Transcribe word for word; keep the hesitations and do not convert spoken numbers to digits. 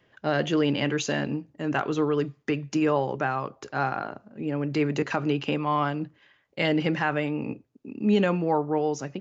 uh, Gillian Anderson, and that was a really big deal about, uh, you know, when David Duchovny came on and him having, you know, more roles. I think